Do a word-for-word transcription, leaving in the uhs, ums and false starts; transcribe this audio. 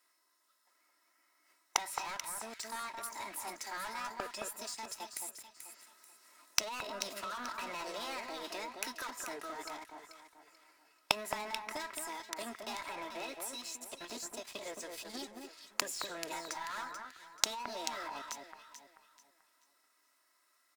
Das Herzsutra ist ein zentraler buddhistischer Text, der in die Form einer Lehrrede gegossen wurde. In seiner Kürze bringt er eine Weltsicht im Licht der Philosophie des Shunyata, der Leerheit.